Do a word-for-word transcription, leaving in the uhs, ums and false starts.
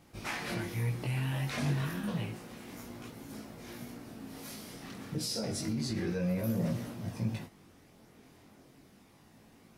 For your dad tonight. This side's easier than the other one, I think.